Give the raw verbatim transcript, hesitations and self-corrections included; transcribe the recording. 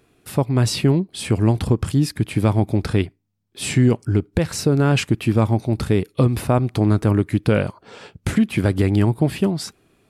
Formation sur l'entreprise que tu vas rencontrer, sur le personnage que tu vas rencontrer, homme-femme, ton interlocuteur. Plus tu vas gagner en confiance